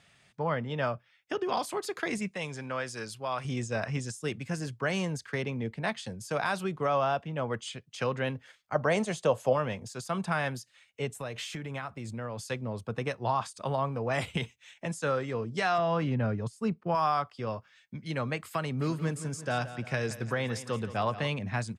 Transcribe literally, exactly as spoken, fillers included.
born, you know, he'll do all sorts of crazy things and noises while he's uh, he's asleep because his brain's creating new connections. So as we grow up, you know, we're ch- children, our brains are still forming. So sometimes it's like shooting out these neural signals, but they get lost along the way. And so you'll yell, you know, you'll sleepwalk, you'll, you know, make funny movements and stuff because the brain is still developing and hasn't